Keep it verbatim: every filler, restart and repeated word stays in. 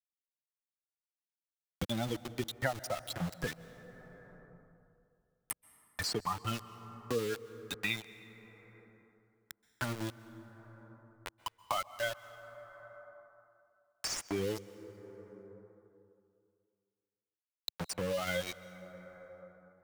Another bitch gotta stop sound sick. So my number, the name, podcast, still. So I